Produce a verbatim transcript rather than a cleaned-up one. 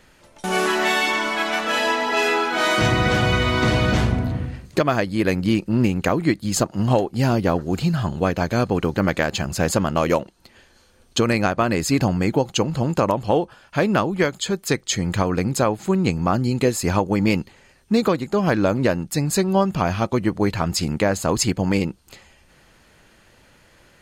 今日係二零二五年九月二十五號，以下由胡天恒為大家報道今日嘅詳細新聞內容。總理艾巴尼斯同美國總統特朗普喺紐約出席全球領袖歡迎晚宴嘅時候會面，呢個亦都係兩人正式安排下個月會談前嘅首次碰面。